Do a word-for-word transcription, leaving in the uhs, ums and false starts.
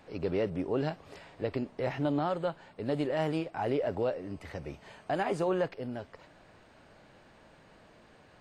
ايجابيات بيقولها، لكن احنا النهارده النادي الاهلي عليه اجواء الانتخابيه. انا عايز اقول لك انك